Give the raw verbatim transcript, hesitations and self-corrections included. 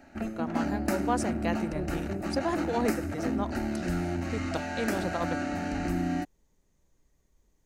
Mä hän kun on vasenkätinen, niin se vähän kuin ohitettiin se, no hitto, ei me osata opettaa.